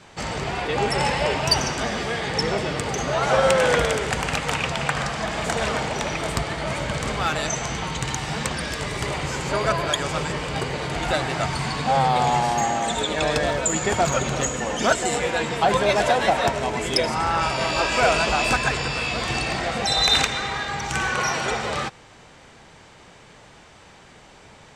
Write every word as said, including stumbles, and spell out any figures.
あれ正月投げ納めみたいに出た。ああ、えー、吹いてたのに結構マジ愛情がちゃうかったかもしれない。ああ、これはなんか酒井とか